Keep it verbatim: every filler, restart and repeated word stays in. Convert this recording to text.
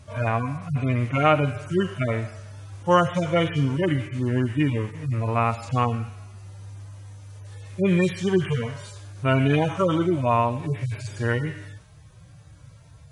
um, and being guarded through faith, for our salvation ready to be revealed in the last time. In this we rejoice, though now for a little while, if necessary,